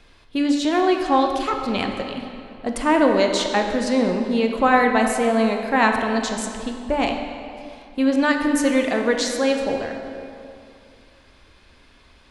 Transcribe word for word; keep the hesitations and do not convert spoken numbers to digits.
He was generally called Captain Anthony, a title which, I presume, he acquired by sailing a craft on the Chesapeake Bay. He was not considered a rich slaveholder.